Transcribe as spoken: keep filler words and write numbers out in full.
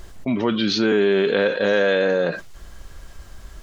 como vou dizer, é, é,